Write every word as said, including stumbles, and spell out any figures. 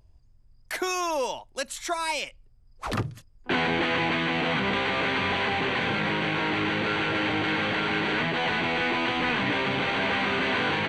Cool! Let's try it!